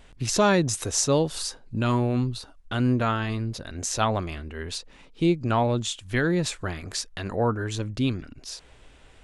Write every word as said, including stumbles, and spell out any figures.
Besides the sylphs, gnomes, undines, and salamanders, he acknowledged various ranks and orders of demons.